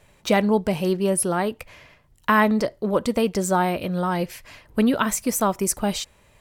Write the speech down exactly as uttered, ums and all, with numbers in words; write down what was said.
general behaviors like, and what do they desire in life? When you ask yourself these questions,